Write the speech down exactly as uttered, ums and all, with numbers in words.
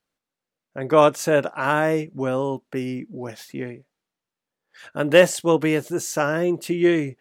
And God said, I will be with you. And this will be as the sign to you